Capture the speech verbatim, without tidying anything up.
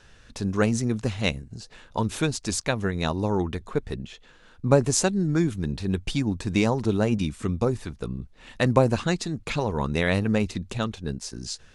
and raising of the hands, on first discovering our laurelled equipage, by the sudden movement and appeal to the elder lady from both of them, and by the heightened colour on their animated countenances,